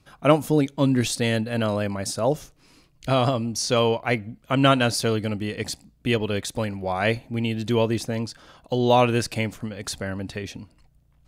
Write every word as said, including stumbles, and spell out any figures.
I don't fully understand N L A myself, um, so I, I'm not necessarily going to be ex be able to explain why we need to do all these things. A lot of this came from experimentation.